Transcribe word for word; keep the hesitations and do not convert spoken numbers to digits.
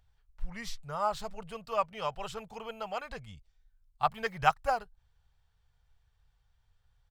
Police না আসা পর্যন্ত আপনি অপারেশন করবেন না মানেটা কি? আপনি নাকি ডাক্তার?